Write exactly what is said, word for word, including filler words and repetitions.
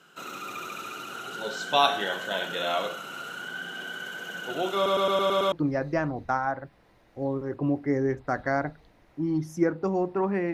There's a little spot here I'm trying to get out. But we'll go... oportunidad de anotar o de como que destacar, y ciertos otros... Eh,